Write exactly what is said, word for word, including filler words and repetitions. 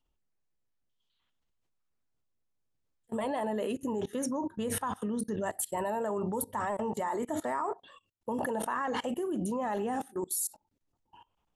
كمان انا لقيت ان الفيسبوك بيدفع فلوس دلوقتي، يعني انا لو البوست عندي عليه تفاعل ممكن افعل حاجه ويديني عليها فلوس.